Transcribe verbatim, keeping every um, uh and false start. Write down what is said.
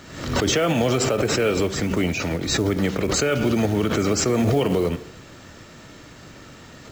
Хоча може статися зовсім по-іншому. І сьогодні про це будемо говорити з Василем Горбалем.